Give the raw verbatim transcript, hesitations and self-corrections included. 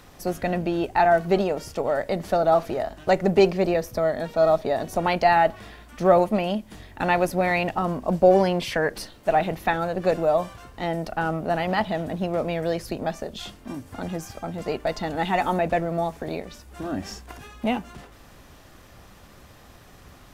So it's going to be at our video store in Philadelphia, like the big video store in Philadelphia. And so my dad drove me, and I was wearing um, a bowling shirt that I had found at a Goodwill. And um, then I met him, and he wrote me a really sweet message mm. on his on his eight by ten, and I had it on my bedroom wall for years. Nice. Yeah.